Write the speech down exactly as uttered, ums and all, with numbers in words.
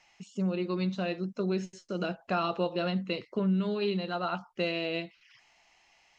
ricominciare tutto questo da capo, ovviamente con noi nella parte